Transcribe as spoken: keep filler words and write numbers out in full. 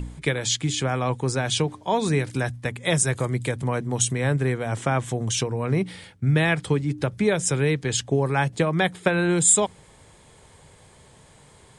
sikeres kisvállalkozások azért lettek ezek, amiket majd most mi Endrével fel fogunk sorolni, mert hogy itt a piacra lépés korlátja a megfelelő szak